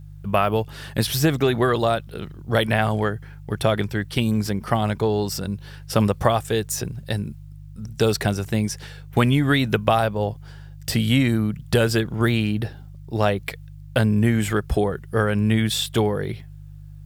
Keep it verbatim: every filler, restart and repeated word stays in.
the Bible, and specifically we're a lot uh, right now we're we're talking through Kings and Chronicles and some of the prophets and and those kinds of things. When you read the Bible, to you, does it read like a news report or a news story?